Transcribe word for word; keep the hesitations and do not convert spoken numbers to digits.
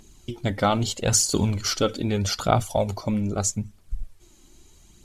Gegner gar nicht erst so ungestört in den Strafraum kommen lassen.